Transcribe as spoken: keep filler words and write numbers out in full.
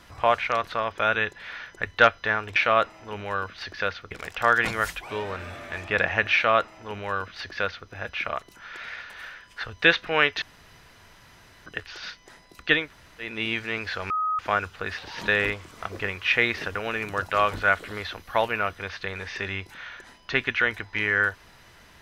pot shots off at it. I ducked down and shot, a little more success with my targeting reticle, and, and get a headshot, a little more success with the headshot. So at this point, it's getting late in the evening, so I'm going to find a place to stay. I'm getting chased, I don't want any more dogs after me, so I'm probably not going to stay in the city. Take a drink of beer,